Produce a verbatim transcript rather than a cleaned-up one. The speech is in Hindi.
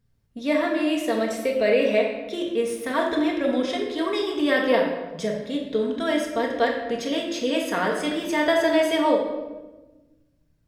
यह मेरी समझ से परे है कि इस साल तुम्हें प्रमोशन क्यों नहीं दिया गया, जबकि तुम तो इस पद पर पिछले छह साल से भी ज्यादा समय से हो।